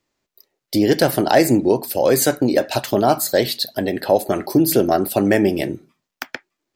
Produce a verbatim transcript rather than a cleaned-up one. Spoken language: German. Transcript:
Die Ritter von Eisenburg veräußerten ihr Patronatsrecht an den Kaufmann Kunzelmann von Memmingen.